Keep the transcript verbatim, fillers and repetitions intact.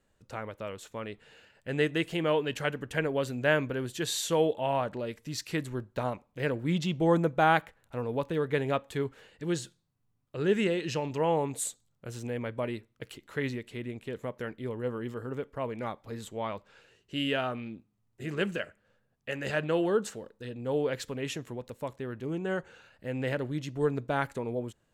the time. I thought it was funny. And they, they came out and they tried to pretend it wasn't them, but it was just so odd. Like, these kids were dumb. They had a Ouija board in the back. I don't know what they were getting up to. It was Olivier Gendrons, that's his name, my buddy, a crazy Acadian kid from up there in Eel River. You ever heard of it? Probably not. Place is wild. He um he lived there, and they had no words for it. They had no explanation for what the fuck they were doing there, and they had a Ouija board in the back. Don't know what was.